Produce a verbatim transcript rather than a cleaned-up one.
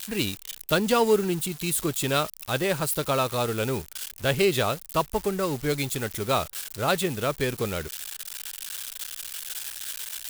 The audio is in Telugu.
తండ్రి తంజావూరు నుంచి తీసుకొచ్చిన అదే హస్తకళాకారులను దహేజా తప్పకుండా ఉపయోగించినట్లుగా రాజేంద్ర పేర్కొన్నాడు.